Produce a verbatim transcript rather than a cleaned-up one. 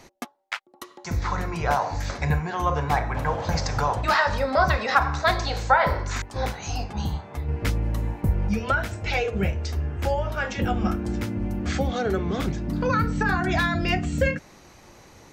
You're putting me out in the middle of the night with no place to go. You have your mother, you have plenty of friends. Don't hate me. You must pay rent. four hundred a month. four hundred a month? Oh, I'm sorry, I meant six.